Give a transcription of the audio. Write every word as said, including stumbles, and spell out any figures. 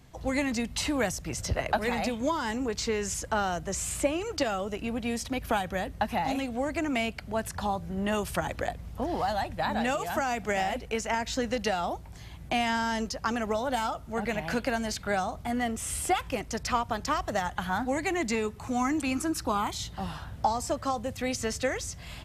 We're going to do two recipes today. Okay. We're going to do one, which is uh, the same dough that you would use to make fry bread. Okay. Only we're going to make what's called no fry bread. Oh, I like that idea. No fry bread okay. is actually the dough. And I'm going to roll it out. We're okay. going to cook it on this grill. And then second, to top on top of that, uh-huh. we're going to do corn, beans, and squash, oh. also called the Three Sisters.